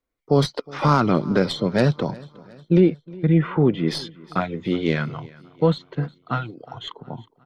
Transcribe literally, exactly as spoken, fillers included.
Post falo de Soveto li rifuĝis al Vieno, poste al Moskvo.